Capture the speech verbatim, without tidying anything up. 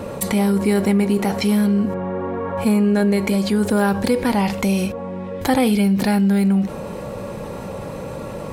de audio de meditación en donde te ayudo a prepararte para ir entrando en un